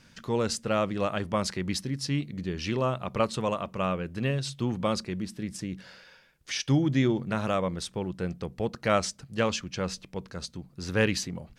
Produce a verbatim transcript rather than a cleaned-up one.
škole strávila aj v Banskej Bystrici, kde žila a pracovala a práve dnes tu v Banskej Bystrici v štúdiu nahrávame spolu tento podcast, ďalšiu časť podcastu z Verissimo.